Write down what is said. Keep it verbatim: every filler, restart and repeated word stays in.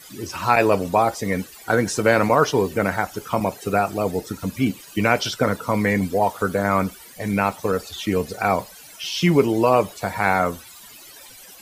is high level boxing. And I think Savannah Marshall is going to have to come up to that level to compete. You're not just going to come in, walk her down, and knock Claressa Shields out. She would love to have